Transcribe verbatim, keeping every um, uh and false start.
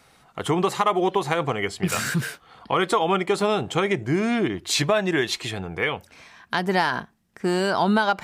조금 더 살아보고 또 사연 보내겠습니다. 어릴 적 어머니께서는 저에게 늘 집안일을 시키셨는데요. 아들아, 그 엄마가